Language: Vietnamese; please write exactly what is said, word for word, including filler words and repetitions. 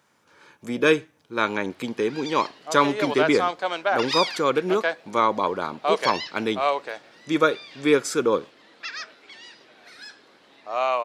Vì đây là ngành kinh tế mũi nhọn trong kinh tế biển, đóng góp cho đất nước vào bảo đảm quốc phòng an ninh. Vì vậy, việc sửa đổi